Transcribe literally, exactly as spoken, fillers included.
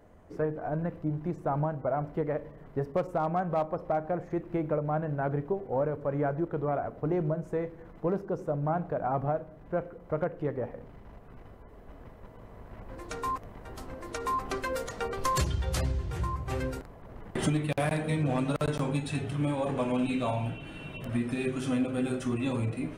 सहित अन्य कीमती सामान बरामद किया गया है, जिस पर सामान वापस पाकर क्षेत्र के गणमान्य नागरिकों और फरियादियों के द्वारा खुले मन से पुलिस का सम्मान कर आभार प्रकट किया गया है। एक्चुअली क्या है कि मोहंदरा चौकी क्षेत्र में और बनोली गांव में बीते कुछ महीनों पहले चोरियां हुई थी।